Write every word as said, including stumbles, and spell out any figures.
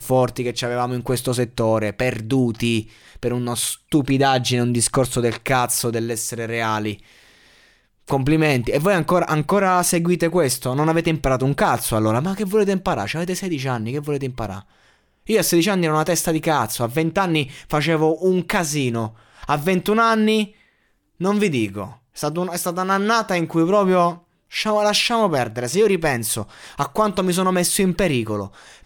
forti che avevamo in questo settore, perduti per una stupidaggine, un discorso del cazzo dell'essere reali. Complimenti. E voi ancora, ancora seguite questo? Non avete imparato un cazzo allora? Ma che volete imparare? Cioè, avete sedici anni, che volete imparare? Io a sedici anni ero una testa di cazzo, a venti anni facevo un casino, a ventuno anni non vi dico, è, stato un, è stata un'annata in cui proprio lasciamo, lasciamo perdere. Se io ripenso a quanto mi sono messo in pericolo